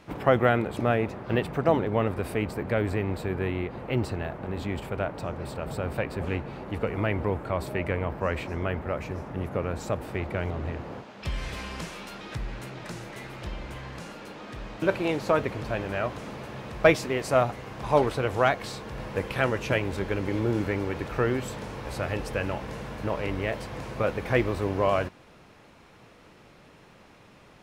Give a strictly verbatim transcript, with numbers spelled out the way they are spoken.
program that's made, and it's predominantly one of the feeds that goes into the internet and is used for that type of stuff. So effectively you've got your main broadcast feed going operation in main production, and you've got a sub feed going on here. Looking inside the container now, basically it's a whole set of racks. The camera chains are going to be moving with the cruise, so hence they're not, not in yet, but the cables will ride.